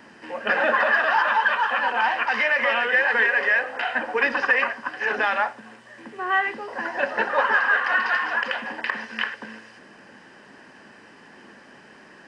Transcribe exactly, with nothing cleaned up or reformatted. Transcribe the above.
Again, again, again, again, again. What did you say, Zara? Mahal ko kayo.